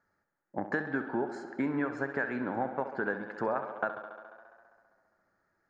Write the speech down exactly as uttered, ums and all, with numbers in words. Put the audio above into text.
En tête de course, Ilnur Zakarin remporte la victoire après